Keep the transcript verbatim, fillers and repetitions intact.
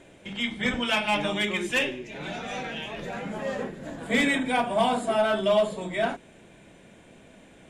की फिर मुलाकात हो गई किससे, फिर इनका बहुत सारा लॉस हो गया।